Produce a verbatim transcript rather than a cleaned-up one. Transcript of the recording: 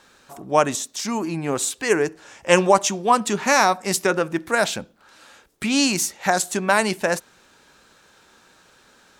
what is true in your spirit and what you want to have instead of depression. Peace has to manifest